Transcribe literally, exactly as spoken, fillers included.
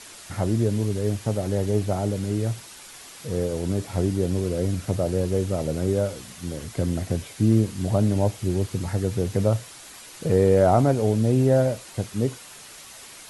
حبيبي يا نور العين خد عليها جايزة عالمية. آه، أغنية حبيبي يا نور العين خد عليها جايزة عالمية. م- كان ما كانش فيه مغني مصري وصل لحاجة زي كده. آه، عمل أغنية كانت ميكس